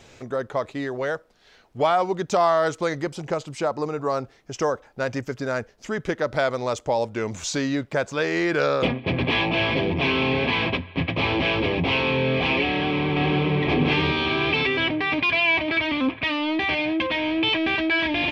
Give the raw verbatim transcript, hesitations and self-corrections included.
I'm Greg Koch here, where? Wildwood Guitars, playing a Gibson Custom Shop limited run, historic nineteen fifty-nine, three pickup having Les Paul of Doom. See you cats later.